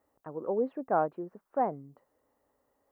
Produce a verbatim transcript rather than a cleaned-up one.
I will always regard you as a friend.